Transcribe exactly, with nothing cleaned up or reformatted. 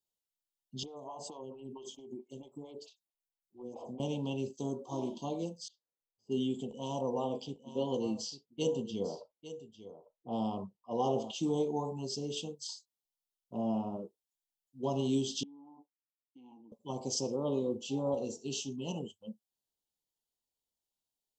Jira also enables you to integrate with many, many third-party plugins, so you can add a lot of capabilities into Jira. Into Jira. Um, a lot of Q A organizations uh, want to use Jira, and like I said earlier, Jira is issue management.